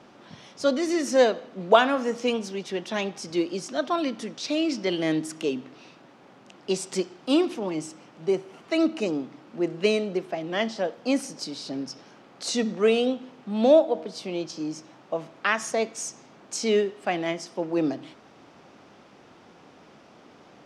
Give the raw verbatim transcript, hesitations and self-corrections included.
So this is uh, one of the things which we're trying to do. It's not only to change the landscape, it's to influence the thinking within the financial institutions to bring more opportunities of access to finance for women.